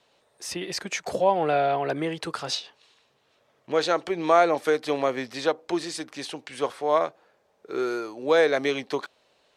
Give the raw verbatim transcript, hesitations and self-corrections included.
C'est, est-ce que tu crois en la, en la méritocratie ? Moi, j'ai un peu de mal, en fait. On m'avait déjà posé cette question plusieurs fois. Euh, ouais, la méritocratie.